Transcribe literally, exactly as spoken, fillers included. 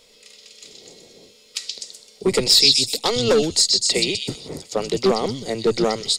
We can see it unloads the tape from the drum, and the drum